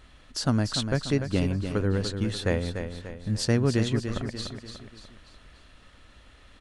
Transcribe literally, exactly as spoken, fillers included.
Some expected gain for the risk you save, and say what is your price.